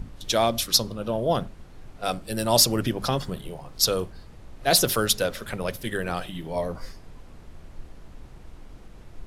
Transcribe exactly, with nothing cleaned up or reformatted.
jobs for something I don't want? Um, and then also, what do people compliment you on? So that's the first step for kind of like figuring out who you are.